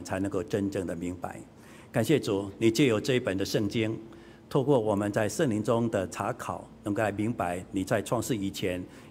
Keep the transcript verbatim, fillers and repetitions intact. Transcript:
才能够真正的明白。感谢主，你藉由这一本的圣经，透过我们在圣灵中的查考，能够来明白你在创世以前